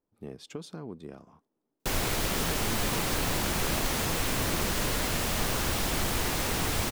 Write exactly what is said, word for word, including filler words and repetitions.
Dnes, čo sa udialo?